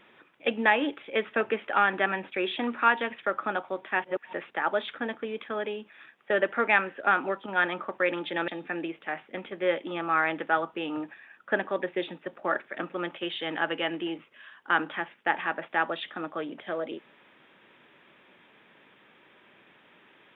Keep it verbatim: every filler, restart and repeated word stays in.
Ignite is focused on demonstration projects for clinical tests with established clinical utility. So the program's um, working on incorporating genomics from these tests into the E M R and developing clinical decision support for implementation of, again, these um, tests that have established clinical utility.